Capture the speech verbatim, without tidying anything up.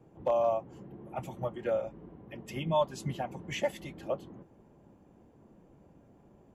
war einfach mal wieder ein Thema, das mich einfach beschäftigt hat.